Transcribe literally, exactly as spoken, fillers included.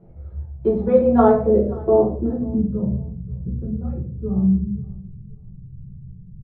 It's really nice in its sparseness. You've got just a light drum